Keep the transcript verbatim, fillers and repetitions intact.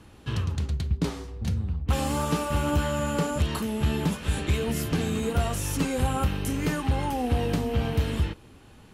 Aku inspirasi hatimu.